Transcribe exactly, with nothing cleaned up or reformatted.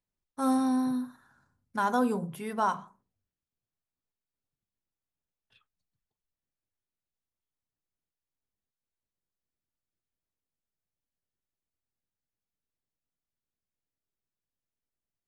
嗯，拿到永居吧。